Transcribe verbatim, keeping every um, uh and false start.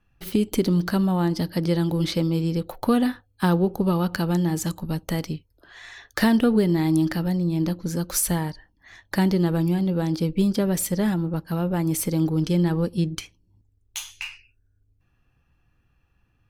Fitiri mukama wangye akagira ngu nshemereire kukora ahabw'okuba we akaba naaza kuba tariyo. Kandi obwe naanye nkaba ninyenda kuza kusaara. Kandi na banywani bangye bingi abasiraamu bakaba banyesire ngu ndye nabo Eid.